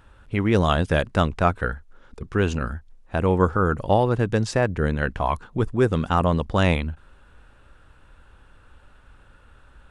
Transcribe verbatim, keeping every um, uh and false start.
He realized that Dunk Tucker, the prisoner, had overheard all that had been said during their talk with Witham out on the plain.